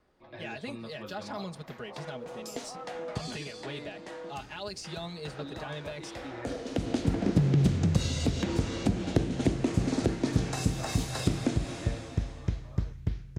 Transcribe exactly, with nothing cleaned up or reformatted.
Yeah, I think yeah, Josh Tomlin's with the Braves. He's not with the Indians. I'm taking it way back. Uh, Alex Young is with the Diamondbacks.